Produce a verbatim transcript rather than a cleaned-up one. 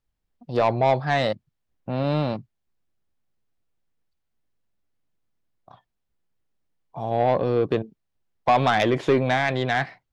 ยอมมอบให้อืมอ๋อเออเป็นความหมายลึกซึ้งนะอันนี้นะ